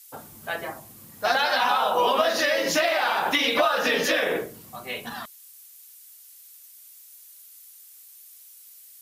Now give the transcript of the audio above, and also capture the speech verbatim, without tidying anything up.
大家好，大家好，我们是谢雅地瓜子翅。OK。